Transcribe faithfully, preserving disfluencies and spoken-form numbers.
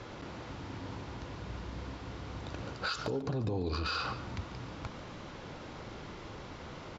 Что продолжишь?